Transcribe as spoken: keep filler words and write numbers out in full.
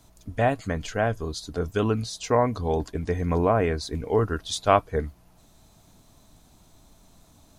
Batman travels to the villain's stronghold in the Himalayas in order to stop him.